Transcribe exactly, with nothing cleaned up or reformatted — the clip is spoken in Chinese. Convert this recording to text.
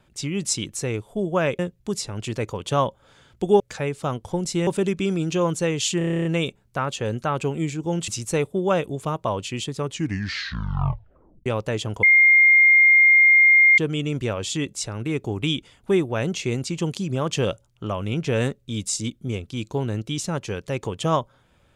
即日起在户外不强制戴口罩。不过，开放空间，菲律宾民众在室内搭乘大众运输工具及在户外无法保持社交距离时，要戴上口罩。这命令表示，强烈鼓励未完全接种疫苗者、老年人以及免疫功能低下者戴口罩。